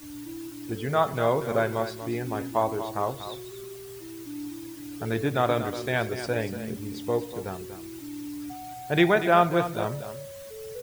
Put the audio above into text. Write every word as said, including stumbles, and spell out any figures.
Did you not know that I must be in my Father's house? And they did not understand the saying that he spoke to them. And he went down with them,